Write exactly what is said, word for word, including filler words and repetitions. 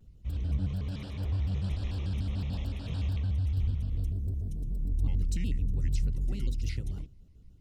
While the team waits for the whales to show up.